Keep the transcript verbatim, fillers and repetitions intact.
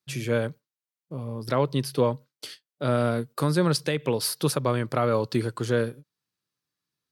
čiže uh, zdravotníctvo. Uh, consumer staples, tu sa bavíme práve o tých akože